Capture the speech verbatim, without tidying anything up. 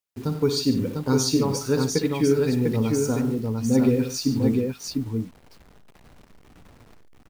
impossible. Un silence respectueux régnait dans la salle, naguère si bruyante.